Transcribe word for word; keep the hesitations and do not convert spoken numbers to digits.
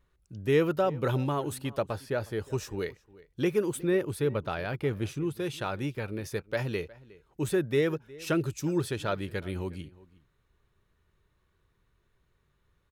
دیوتا برہما اس کی تپسیا سے خوش ہوئے لیکن اس نے اسے بتایا کہ وشنو سے شادی کرنے سے پہلے اسے دیو شنکھچوڈ سے شادی کرنی ہوگی۔